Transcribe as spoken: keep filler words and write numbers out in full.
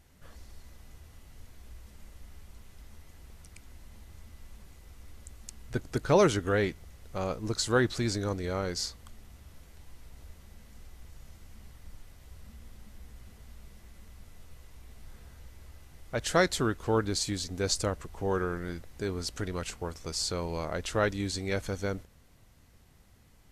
The, the colors are great. Uh, it looks very pleasing on the eyes. I tried to record this using Desktop Recorder and it, it was pretty much worthless, so uh, I tried using F F M